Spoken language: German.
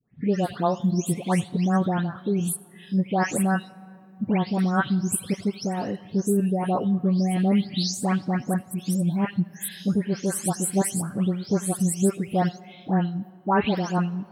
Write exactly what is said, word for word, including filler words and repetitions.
Pfleger brauchen, die sich eigentlich genau danach sehen. Und ich sage immer, gleichermaßen wie die Kritik da ist, berühren wir aber umso mehr Menschen, ganz, ganz, ganz tief in ihren Herzen. Und das ist das, was es wettmacht. Und das ist das, was mich wirklich dann ähm, weiter daran